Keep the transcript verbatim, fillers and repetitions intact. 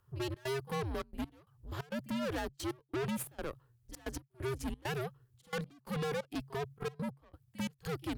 ନିର୍ଣ୍ଣାୟକ ମନ୍ଦିର ଭାରତୀୟ ରାଜ୍ୟ ଓଡ଼ିଶାର ଯାଜପୁର ଜିଲ୍ଲାର ଚଣ୍ଡିଖୋଲର ଏକ ପ୍ରମୁଖ ତୀର୍ଥକେନ୍ଦ୍ର।